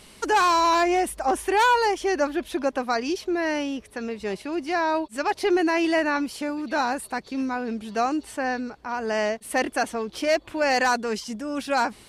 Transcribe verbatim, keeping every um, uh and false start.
Woda jest ostra, ale się dobrze przygotowaliśmy i chcemy wziąć udział. Zobaczymy, na ile nam się uda z takim małym brzdącem, ale serca są ciepłe, radość duża.